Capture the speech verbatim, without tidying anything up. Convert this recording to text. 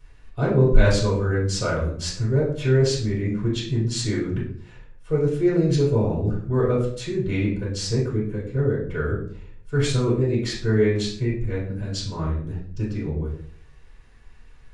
I will pass over in silence the rapturous meeting which ensued, for the feelings of all were of too deep and sacred a character for so inexperienced a pen as mine to deal with.